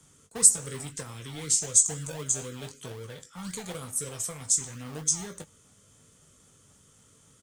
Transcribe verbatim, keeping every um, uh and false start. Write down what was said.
Questa brevità riesce a sconvolgere il lettore anche grazie alla facile analogia